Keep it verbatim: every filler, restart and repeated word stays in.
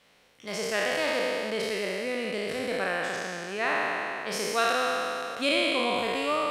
Las estrategias de especialización inteligente para la sostenibilidad S cuatro tienen como objetivo